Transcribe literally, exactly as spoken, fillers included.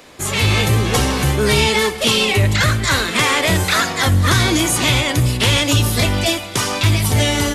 Little Peter uh-uh, had an uh upon his hand, and he flicked it and it flew.